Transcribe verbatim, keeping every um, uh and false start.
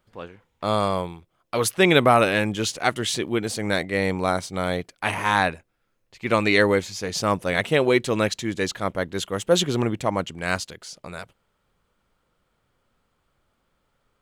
Pleasure. Um, I was thinking about it, and just after sit, witnessing that game last night, I had to get on the airwaves to say something. I can't wait till next Tuesday's Compact Discourse, especially because I'm going to be talking about gymnastics on that.